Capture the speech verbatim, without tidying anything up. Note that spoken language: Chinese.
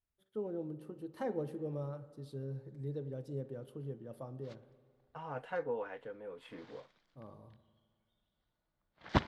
中国我们出去泰国去过吗？其实离得比较近，也比较出去也比较方便啊，泰国我还真没有去过。啊。